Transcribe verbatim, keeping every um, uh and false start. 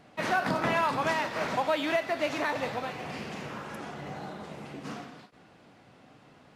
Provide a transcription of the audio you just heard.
ちょっとごめんよ、ごめん。ここ揺れてできないんでごめん。